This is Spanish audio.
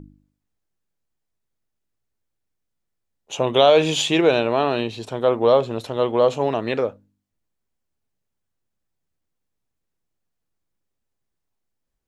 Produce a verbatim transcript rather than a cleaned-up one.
Son claves y sirven, hermano. Y si están calculados, si no están calculados, son una mierda.